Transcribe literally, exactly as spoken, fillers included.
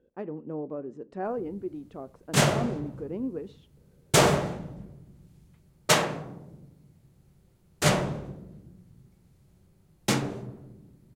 I don't know about his Italian, but he talks uncommonly good English.